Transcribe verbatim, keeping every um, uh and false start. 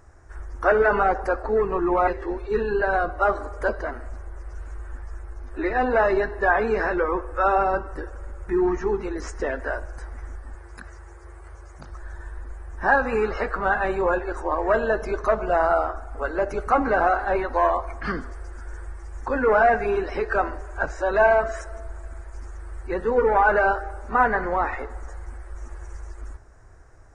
قلما تكون الولاية إلا بغتة لئلا يدعيها العباد بوجود الاستعداد. هذه الحكمة أيها الإخوة والتي قبلها والتي قبلها أيضا كل هذه الحكم الثلاث يدور على معنى واحد: